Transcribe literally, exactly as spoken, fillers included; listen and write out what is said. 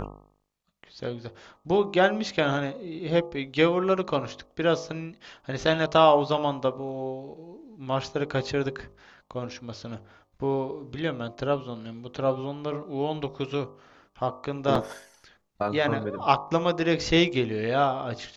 Güzel güzel. Bu gelmişken hani hep gavurları konuştuk. Biraz hani, hani senle ta o zaman da bu maçları kaçırdık konuşmasını. Bu biliyorum ben Trabzonluyum. Bu Trabzonların U on dokuzu hakkında Of. yani Kankam benim. aklıma direkt şey geliyor ya açıkçası.